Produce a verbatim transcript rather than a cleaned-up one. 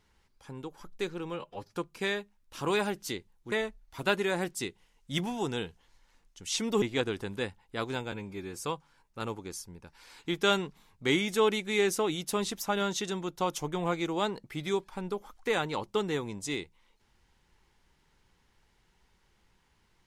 판독 확대 흐름을 어떻게 다뤄야 할지, 우리 받아들여야 할지 이 부분을 좀 심도 얘기가 될 텐데 야구장 가는 길에서 나눠보겠습니다. 일단 메이저리그에서 이천십사 년 시즌부터 적용하기로 한 비디오 판독 확대안이 어떤 내용인지